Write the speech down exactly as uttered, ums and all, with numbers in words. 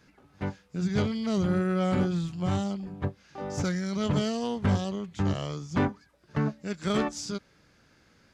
He's got another on his mind, singing of bell-bottom trousers, and coats.